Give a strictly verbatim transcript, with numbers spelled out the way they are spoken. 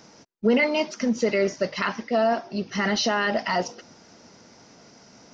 Winternitz considers the Katha Upanishad as